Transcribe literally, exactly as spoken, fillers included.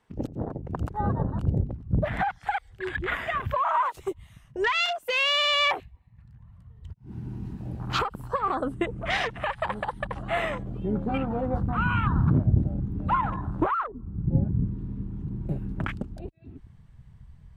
Four, lazy. Four. You tell me where you're from.